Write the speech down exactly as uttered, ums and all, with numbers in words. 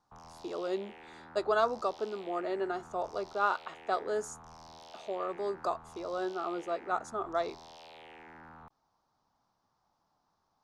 feeling. Like when I woke up in the morning and I thought like that, I felt this horrible gut feeling. I was like, that's not right.